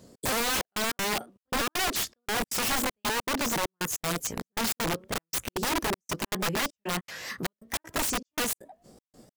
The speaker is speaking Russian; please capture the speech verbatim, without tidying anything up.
И понимаю, что всю жизнь я не буду заниматься этим. Ну что, вот прям с клиентами с утра до вечера. Вот как-то сейчас